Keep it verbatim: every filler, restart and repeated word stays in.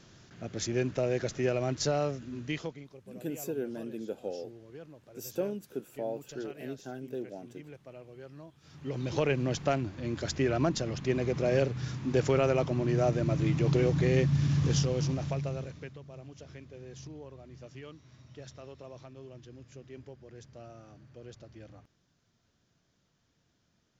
La presidenta de Castilla-La Mancha dijo que incorporaría consider mending the hole. The stones could fall through any time they wanted. Los mejores no están en Castilla-La Mancha, los tiene que traer de fuera de la Comunidad de Madrid. Yo creo que eso es una falta de respeto para mucha gente de su organización que ha estado trabajando durante mucho tiempo por esta, por esta tierra.